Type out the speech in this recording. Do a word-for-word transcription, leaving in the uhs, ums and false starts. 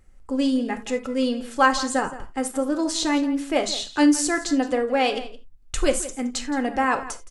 Gleam after gleam flashes up as the little shining fish, uncertain of their way, twist and turn about.